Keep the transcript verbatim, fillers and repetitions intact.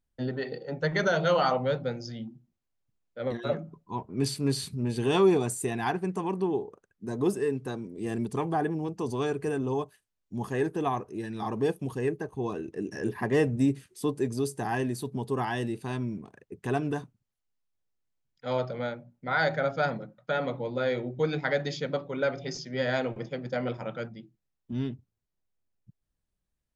اللي بي... انت كده غاوي عربيات بنزين. يعني تمام. مش مش مش غاوي، بس يعني عارف انت برضو ده جزء انت يعني متربي عليه من وانت صغير كده، اللي هو مخيلة العر... يعني العربية في مخيلتك هو ال- ال- الحاجات دي، صوت اكزوست عالي، صوت موتور عالي، فاهم الكلام ده؟ اه تمام معاك، انا فاهمك فاهمك والله، وكل الحاجات دي الشباب كلها بتحس بيها يعني، وبتحب تعمل الحركات دي. امم